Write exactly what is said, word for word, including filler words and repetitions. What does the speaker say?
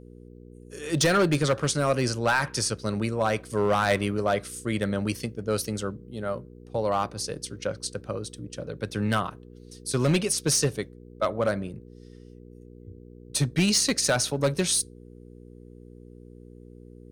generally because our personalities lack discipline, we like variety, we like freedom, and we think that those things are, you know, polar opposites or juxtaposed to each other, but they're not. So let me get specific about what I mean. To be successful, like there's